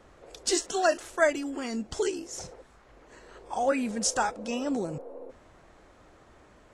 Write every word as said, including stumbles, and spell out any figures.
Just let Freddy win, please. I'll even stop gambling.